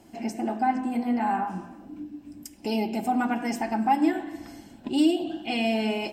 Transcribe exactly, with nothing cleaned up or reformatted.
que este local tiene la que, que forma parte de esta campaña y eh,